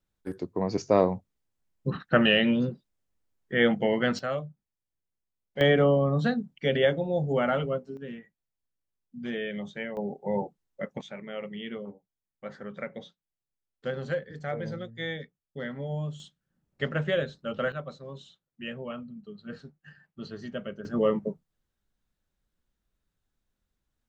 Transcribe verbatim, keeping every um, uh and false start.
¿Y tú cómo has estado? Uf, también eh, un poco cansado, pero no sé, quería como jugar algo antes de, de no sé, o, o acostarme a dormir o, o hacer otra cosa. Entonces, no sé, estaba pensando Um, que juguemos, ¿qué prefieres? La otra vez la pasamos bien jugando, entonces no sé si te apetece jugar un poco.